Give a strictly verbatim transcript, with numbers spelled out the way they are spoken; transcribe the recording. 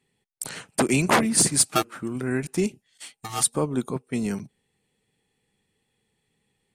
To increase his popularity in his public opinion.